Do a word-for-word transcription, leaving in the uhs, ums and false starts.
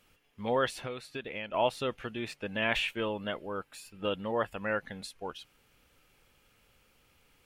Morris hosted and also produced the Nashville network's The North American Sportsman.